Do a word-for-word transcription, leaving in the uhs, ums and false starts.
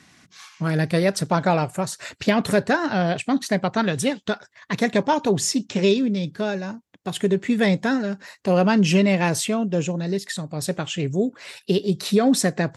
Ouais, la cueillette, c'est pas encore leur force. Puis entre-temps, heu, je pense que c'est important de le dire, tu as à quelque part, tu as aussi créé une école, hein? Parce que depuis vingt ans, là, tu as vraiment une génération de journalistes qui sont passés par chez vous et et qui ont cette